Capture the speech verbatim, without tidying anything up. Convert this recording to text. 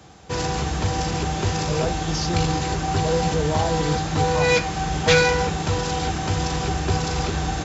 I like to see that in July it is too hot.